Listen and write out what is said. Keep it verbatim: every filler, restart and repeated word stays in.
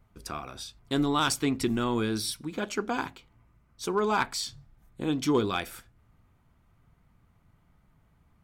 have taught us. And the last thing to know is we got your back. So relax and enjoy life.